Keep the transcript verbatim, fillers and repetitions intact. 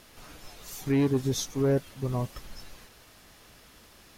Free registrware do not.